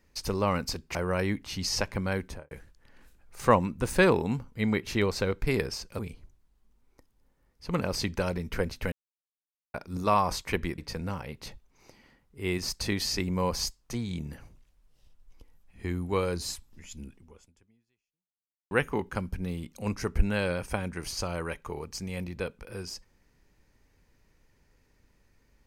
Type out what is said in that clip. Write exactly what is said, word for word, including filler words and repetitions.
to Lawrence Ryuichi Sakamoto from the film in which he also appears. Someone else who died in twenty twenty, that last tribute tonight, is to Seymour Steen, who was wasn't a musician, record company entrepreneur, founder of Sire Records, and he ended up as